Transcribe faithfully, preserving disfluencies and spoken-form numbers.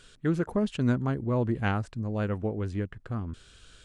It was a question that might well be asked in the light of what was yet to come.